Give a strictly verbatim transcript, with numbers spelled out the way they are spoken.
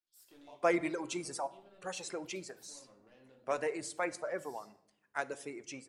baby little Jesus, our precious little Jesus. But there is space for everyone at the feet of Jesus.